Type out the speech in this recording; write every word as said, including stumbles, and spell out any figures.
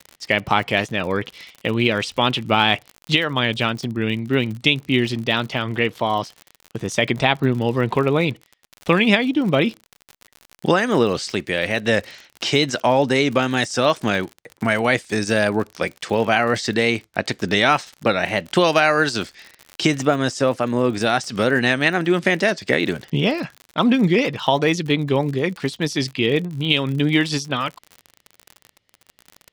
Sky Podcast Network, and we are sponsored by Jeremiah Johnson Brewing, brewing Dink beers in downtown Great Falls with a second tap room over in Coeur d'Alene. Thorny, how you doing, buddy? Well, I'm a little sleepy. I had the kids all day by myself. My my wife is uh, worked like twelve hours today. I took the day off, but I had twelve hours of kids by myself. I'm a little exhausted, but other than that, man, I'm doing fantastic. How you doing? Yeah, I'm doing good. Holidays have been going good. Christmas is good. You know, New Year's is not.